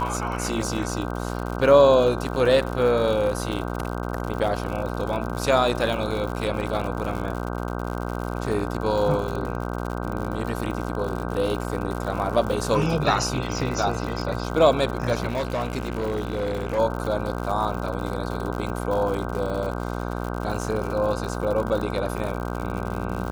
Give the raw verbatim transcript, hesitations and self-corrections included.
Sì, sì, sì. Però tipo rap, sì, mi piace molto, ma sia italiano che, che americano pure a me. Cioè, tipo, i miei preferiti tipo Drake, Kendrick Lamar, vabbè, i soliti classici, sì, sì, classici, sì, sì, classici. Sì. Però a me piace molto anche tipo il rock anni ottanta, quindi che ne so, tipo Pink Floyd, Guns N' Roses, quella roba lì che alla fine mh,